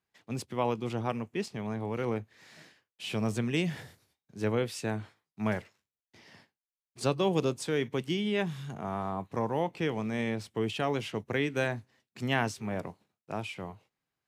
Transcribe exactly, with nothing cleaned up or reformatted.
Вони співали дуже гарну пісню, вони говорили, що на землі з'явився мир. Задовго до цієї події а, пророки вони сповіщали, що прийде князь миру, та, що